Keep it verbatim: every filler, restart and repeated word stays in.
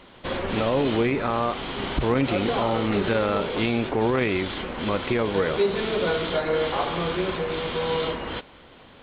Now we are printing on the engraved material.